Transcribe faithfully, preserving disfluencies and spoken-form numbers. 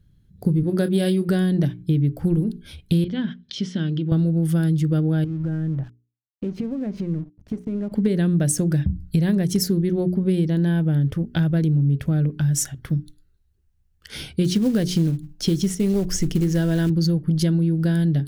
ku bibuga bya Uganda ebikulu era kisangibwa mu buvanjuba bwa Uganda. Ekibuga kino kisinga kubeera mu Basoga era nga kisuubirwa okubeera n'abantu abali mu mitwalo asatu. Ekibuga kino kye kisinga okusikiriza abalambuzi okujja mu Uganda